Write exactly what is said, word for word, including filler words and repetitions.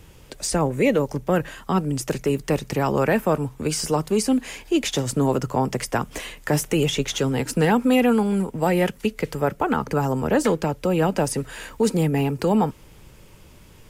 savu viedokli par administratīvu teritoriālo reformu visas Latvijas un Ikšķeles novada kontekstā. Kas tieši ikšķelnieks neapmierina un vai ar piketu var panākt vēlamo rezultātu, to jautāsim uzņēmējam Tomam